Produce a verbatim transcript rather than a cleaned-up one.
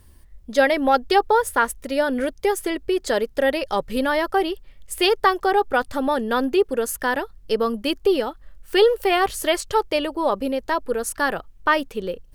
ଜଣେ ମଦ୍ୟପ ଶାସ୍ତ୍ରୀୟ ନୃତ୍ୟଶିଳ୍ପୀ ଚରିତ୍ରରେ ଅଭିନୟ କରି ସେ ତାଙ୍କର ପ୍ରଥମ ନନ୍ଦୀ ପୁରସ୍କାର ଏବଂ ଦ୍ୱିତୀୟ ଫିଲ୍ମଫେୟାର ଶ୍ରେଷ୍ଠ ତେଲୁଗୁ ଅଭିନେତା ପୁରସ୍କାର ପାଇଥିଲେ ।